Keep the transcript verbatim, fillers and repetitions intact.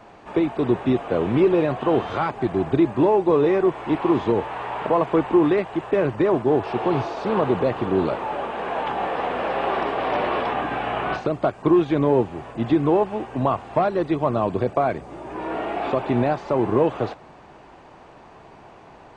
Peito do Pita. O Miller entrou rápido, driblou o goleiro e cruzou. A bola foi para o Lê, que perdeu o gol, chutou em cima do Beck Lula. Santa Cruz de novo. E de novo uma falha de Ronaldo, repare. Só que nessa o Rojas